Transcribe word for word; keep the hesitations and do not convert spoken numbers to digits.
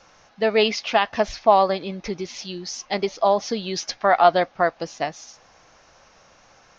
The racetrack has fallen into disuse and is also used for other purposes.